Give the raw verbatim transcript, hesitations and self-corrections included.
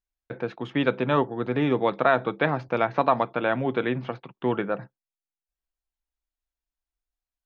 kus viidati Nõukogude Liidu poolt rajatud tehastele, sadamatele ja muudele infrastruktuuridele.